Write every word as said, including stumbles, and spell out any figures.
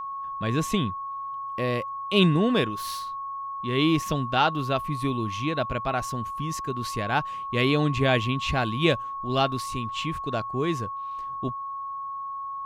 Mas assim, é, em números, e aí são dados da fisiologia, da preparação física do Ceará, e aí é onde a gente alia o lado científico da coisa,